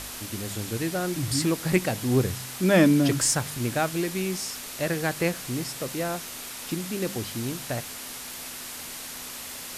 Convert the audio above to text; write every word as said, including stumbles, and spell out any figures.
εκείνες οντότητες ήταν mm-hmm. ψιλοκαρικατούρες. Ναι, ναι. Και ξαφνικά βλέπεις έργα τέχνης τα οποία εκείνη την εποχή τα